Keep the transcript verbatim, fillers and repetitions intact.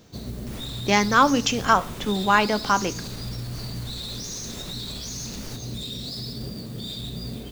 They are now reaching out to wider public.